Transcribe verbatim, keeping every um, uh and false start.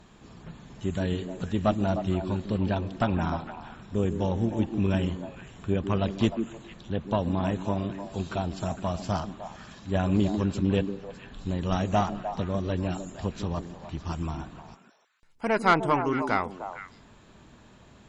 ที่ได้ปฏิบัติหน้าที่ของตนอย่างตั้งหน้าโดยบ่ฮู้อึดเมื่อยเพื่อภารกิจและเป้าหมายขององค์การสหประชาชาติอย่างมีผลสำเร็จในหลายด้านตลอดระยะทศวรรษที่ผ่านมาพระราชทานทองรุ้นกล่าว